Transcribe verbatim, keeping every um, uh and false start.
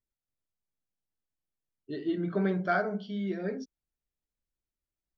E, e me comentaram que antes